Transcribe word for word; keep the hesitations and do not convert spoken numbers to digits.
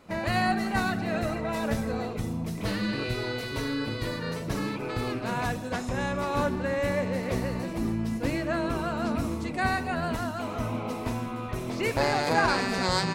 Chicago. She feels